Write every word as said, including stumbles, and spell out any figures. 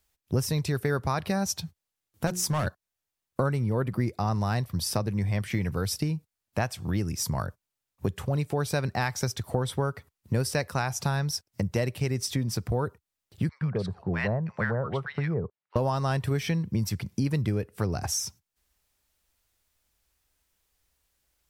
Listening to your favorite podcast? That's smart. Earning your degree online from Southern New Hampshire University? That's really smart. With twenty-four seven access to coursework, no set class times, and dedicated student support, you can go to school when and where it works for you. Low online tuition means you can even do it for less.